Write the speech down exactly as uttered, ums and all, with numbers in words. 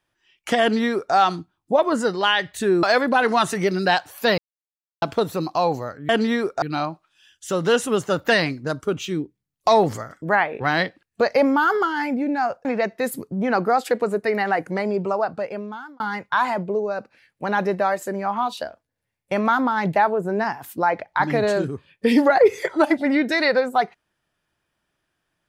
Can you, um, what was it like to, everybody wants to get in that thing that puts them over. Can you, you know, so this was the thing that puts you over. Right. Right? But in my mind, you know, that this, you know, Girls Trip was the thing that like made me blow up. But in my mind, I had blew up when I did the Arsenio Hall show. In my mind, that was enough. Like I could have, right? Like when you did it, it was like,